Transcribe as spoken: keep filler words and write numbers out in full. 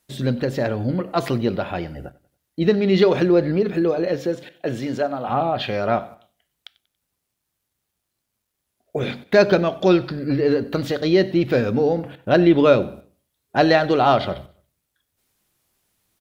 السلم تاع سعره هم الاصل ديال ضحايا النظام. اذا ملي جاو حلوا هذا الملف حلوه على اساس الزنزانه العاشره، وحتى كما قلت التنسيقيات يفهموهم غير اللي بغاو، غير اللي عنده العاشر.